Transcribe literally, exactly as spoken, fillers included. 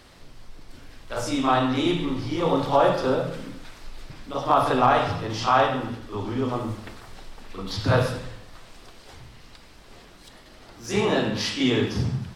dass sie mein Leben hier und heute nochmal vielleicht entscheidend berühren und treffen. Singen spielt